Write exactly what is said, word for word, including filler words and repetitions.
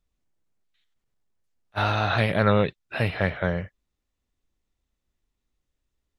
ああ、はい、あの、はいはいはい。